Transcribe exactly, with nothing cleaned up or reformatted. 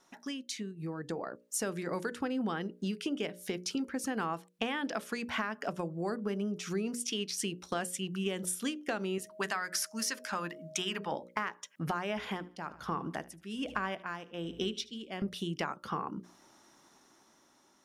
to your door. So if you're over twenty-one, you can get fifteen percent off and a free pack of award-winning Dreams T H C plus C B N sleep gummies with our exclusive code DATEABLE at via hemp dot com. That's V I I A H E M P dot com.